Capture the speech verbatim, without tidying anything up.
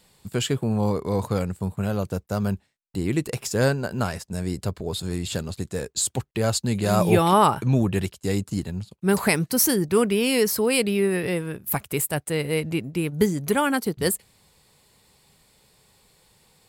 förskrition var, var skön, funktionell allt detta, men det är ju lite extra nice när vi tar på oss och vi känner oss lite sportiga, snygga ja. och moderiktiga i tiden. Men skämt åsido, det är ju, så är det ju eh, faktiskt att eh, det, det bidrar naturligtvis.